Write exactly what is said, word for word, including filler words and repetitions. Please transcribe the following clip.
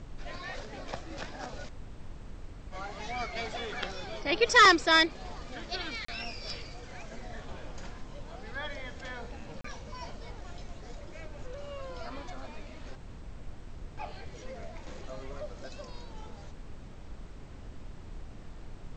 Take your time, son.